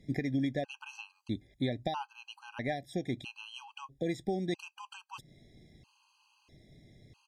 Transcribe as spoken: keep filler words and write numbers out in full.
incredulità dei presenti e al padre di quel ragazzo che chiede aiuto risponde che tutto è possibile.